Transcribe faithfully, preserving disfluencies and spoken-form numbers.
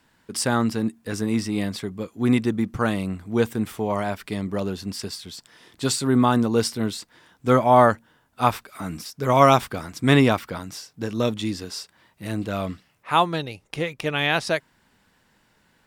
It sounds an, as an easy answer, but we need to be praying with and for our Afghan brothers and sisters. Just to remind the listeners, there are Afghans. There are Afghans, many Afghans that love Jesus. And um, how many? Can, can I ask that?